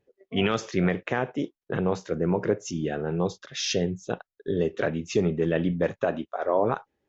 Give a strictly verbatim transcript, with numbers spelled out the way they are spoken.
I nostri mercati, la nostra democrazia, la nostra scienza, le tradizioni della libertà di parola